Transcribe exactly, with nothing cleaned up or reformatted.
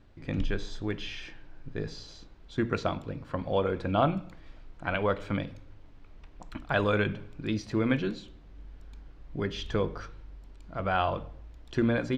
You can just switch this super sampling from auto to none, and it worked for me. I loaded these two images, which took about two minutes each.